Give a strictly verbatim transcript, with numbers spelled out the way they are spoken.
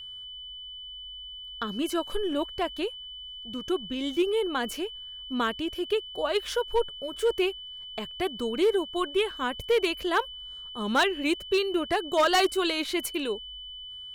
আমি যখন লোকটাকে দুটো বিল্ডিংয়ের মাঝে মাটি থেকে কয়েকশো ফুট উঁচুতে একটা দড়ির ওপর দিয়ে হাঁটতে দেখলাম, আমার হৃৎপিণ্ডটা গলায় চলে এসেছিল।